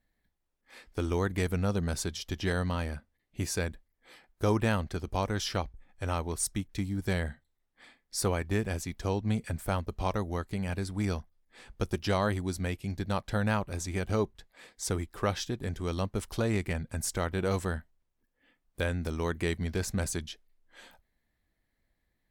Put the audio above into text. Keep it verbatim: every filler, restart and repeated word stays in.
The Lord gave another message to Jeremiah. He said, "Go down to the potter's shop, and I will speak to you there." So I did as he told me and found the potter working at his wheel. But the jar he was making did not turn out as he had hoped, so he crushed it into a lump of clay again and started over. Then the Lord gave me this message.